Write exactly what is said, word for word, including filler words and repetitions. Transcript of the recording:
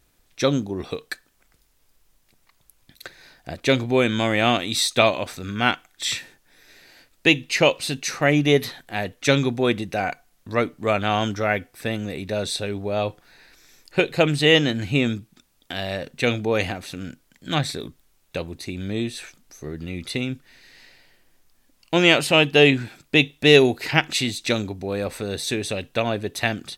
Jungle Hook. Uh, Jungle Boy and Moriarty start off the match. Big chops are traded. Uh, Jungle Boy did that rope run arm drag thing that he does so well. Hook comes in and he and uh, Jungle Boy have some nice little double team moves for a new team. On the outside though, Big Bill catches Jungle Boy off a suicide dive attempt